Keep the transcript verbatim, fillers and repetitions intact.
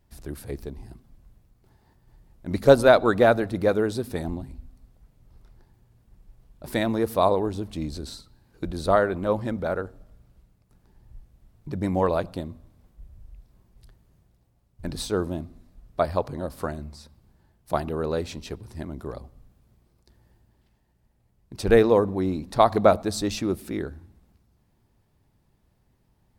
through faith in Him. And because of that, we're gathered together as a family, a family of followers of Jesus who desire to know Him better, to be more like Him, and to serve Him by helping our friends find a relationship with Him and grow. And today, Lord, we talk about this issue of fear.